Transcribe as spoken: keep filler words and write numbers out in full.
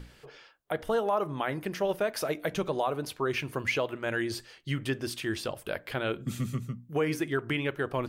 I play a lot of mind control effects. I, I took a lot of inspiration from Sheldon Menery's You Did This to Yourself deck, kind of ways that you're beating up your opponents